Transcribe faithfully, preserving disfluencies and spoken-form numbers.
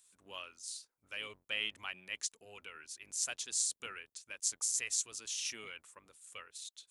it was, they obeyed my next orders in such a spirit that success was assured from the first.